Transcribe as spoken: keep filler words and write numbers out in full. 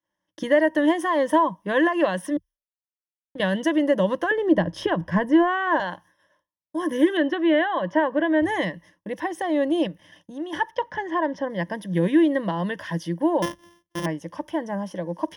기다렸던 회사에서 연락이 왔습니다. 면접인데 너무 떨립니다. 취업 가즈와. 와, 내일 면접이에요. 자, 그러면은 우리 팔사이오님 이미 합격한 사람처럼 약간 좀 여유 있는 마음을 가지고 자, 이제 커피 한잔 하시라고 커피